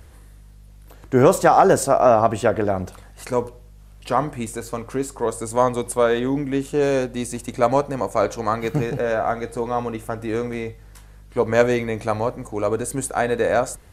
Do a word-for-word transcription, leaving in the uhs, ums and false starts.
Du hörst ja alles, äh, habe ich ja gelernt. Ich glaube, Jump hieß das von Criss Cross. Das waren so zwei Jugendliche, die sich die Klamotten immer falsch rum ange äh, angezogen haben und ich fand die irgendwie, ich glaube, mehr wegen den Klamotten cool. Aber das müsste eine der ersten.